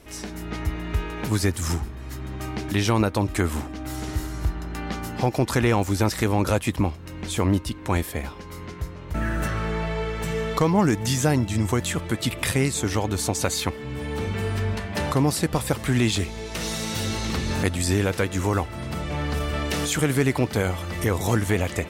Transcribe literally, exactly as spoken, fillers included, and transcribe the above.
Vous êtes vous. Les gens n'attendent que vous. Rencontrez-les en vous inscrivant gratuitement sur mythique point f r. Comment le design d'une voiture peut-il créer ce genre de sensation ? Commencez par faire plus léger. Réduisez la taille du volant. Surélevez les compteurs et relevez la tête.